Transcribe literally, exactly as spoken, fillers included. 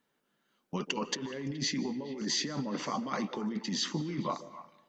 O to'atele ai nisi ua mau le sia mo le whaamai committees fuiwa.